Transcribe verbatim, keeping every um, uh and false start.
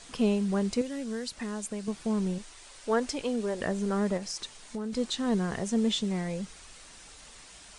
came when two diverse paths lay before me, one to England as an artist, one to China as a missionary.